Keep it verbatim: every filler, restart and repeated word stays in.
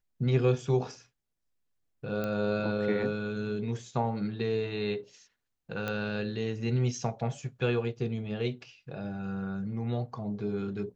ni ressources. Ok. Euh, nous sommes les, euh, les ennemis sont en supériorité numérique. Euh, nous manquons de, de